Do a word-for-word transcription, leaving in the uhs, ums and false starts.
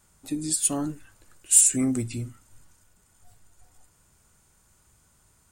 To this one to swim with him.